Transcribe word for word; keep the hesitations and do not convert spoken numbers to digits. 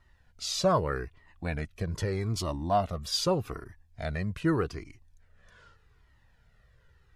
sour when it contains a lot of sulfur and impurity.